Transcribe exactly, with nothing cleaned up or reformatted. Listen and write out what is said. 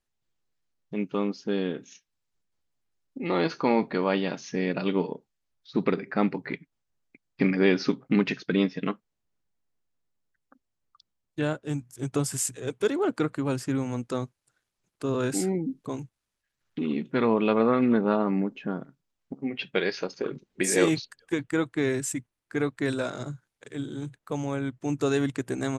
Entonces, no es como que vaya a ser algo súper de campo que, que me dé su- mucha experiencia, ¿no? Ya, en- entonces, eh, pero igual creo que igual sirve un montón todo eso. Mm, Con, sí, pero la verdad me da mucha, mucha pereza hacer sí, videos. que- creo que sí, creo que la, el, como el punto débil que tenemos